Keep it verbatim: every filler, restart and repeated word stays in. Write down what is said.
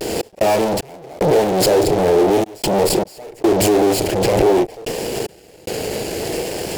And one was like, you know, really some most insightful observers of contemporary